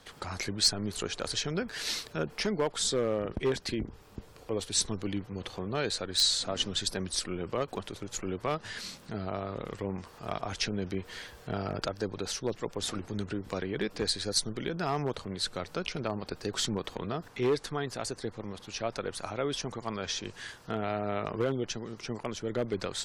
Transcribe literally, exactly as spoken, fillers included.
განათლების სამინისტროში და ასე შემდეგ. ჩვენ გვაქვს ერთი ყველასთვის ცნობილი მოთხოვნა, ეს არის საარჩევნო სისტემის ცვლილება, კონსტიტუციის ცვლილება, რომ არჩევნები ტარდებოდა სრულად პროპორციული ბუნებრივი ბარიერით, ეს ისაც ცნობილია და ამ მოთხოვნის გარდა ჩვენ დავამატეთ ექვსი მოთხოვნა. ერთმანეთს ასეთ რეფორმას თუ ჩაატარებს, არავის ჩვენ ქვეყანაში, ვერანაირ ჩვენ ქვეყანაში ვერ გაბედავს